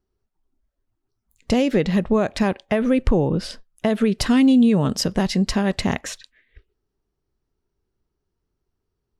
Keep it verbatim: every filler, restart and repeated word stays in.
David had worked out every pause, every tiny nuance of that entire text.